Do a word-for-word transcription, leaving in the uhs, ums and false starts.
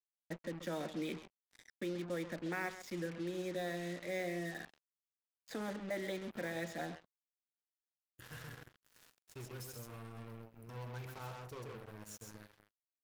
sette giorni, quindi poi fermarsi, dormire, e sono belle imprese. Sì, questo non l'ho mai fatto, dovrebbe essere